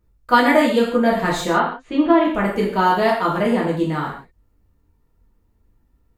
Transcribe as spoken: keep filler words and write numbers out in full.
கன்னட இயக்குனர் ஹர்ஷா சிங்காரி படத்திற்காக அவரை அணுகினார்.